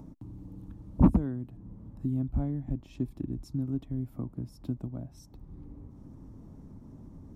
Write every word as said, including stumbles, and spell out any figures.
Third, the empire had shifted its military focus to the west.